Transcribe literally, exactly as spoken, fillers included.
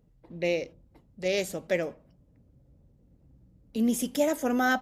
de, de eso, pero... Y ni siquiera formaba